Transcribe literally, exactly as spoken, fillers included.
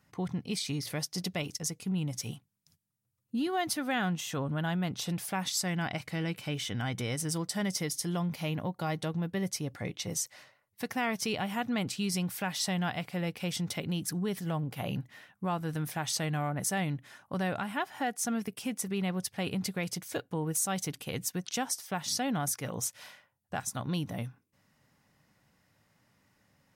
important issues for us to debate as a community. You weren't around, Sean, when I mentioned flash sonar echolocation ideas as alternatives to long cane or guide dog mobility approaches. For clarity, I had meant using flash sonar echolocation techniques with long cane, rather than flash sonar on its own, although I have heard some of the kids have been able to play integrated football with sighted kids with just flash sonar skills. That's not me, though.